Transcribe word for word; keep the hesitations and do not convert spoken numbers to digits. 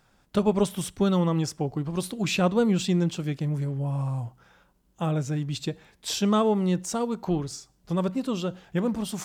to po prostu spłynął na mnie spokój. Po prostu usiadłem już innym człowiekiem i mówię, wow, ale zajebiście. Trzymało mnie cały kurs. To nawet nie to, że ja byłem po prostu